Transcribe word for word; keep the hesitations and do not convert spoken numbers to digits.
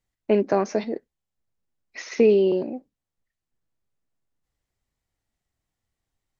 Entonces, sí,